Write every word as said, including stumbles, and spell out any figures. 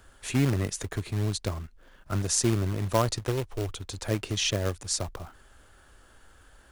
few minutes the cooking was done, and the seaman invited the reporter to take his share of the supper.